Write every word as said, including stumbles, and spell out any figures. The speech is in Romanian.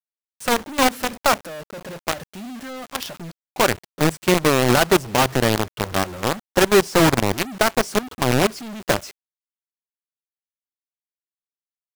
sau oricum e ofertată către partid așa. Corect. În schimb, la dezbaterea electorală trebuie să urmărim dacă sunt mai mulți invitați.